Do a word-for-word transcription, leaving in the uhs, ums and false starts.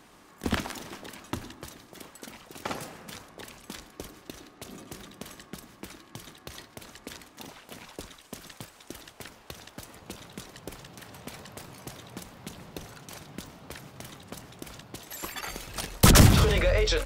Agent